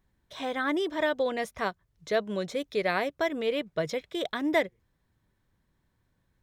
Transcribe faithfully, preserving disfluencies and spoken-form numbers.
हैरानी भरा बोनस था जब मुझे किराए पर मेरे बजट के अंदर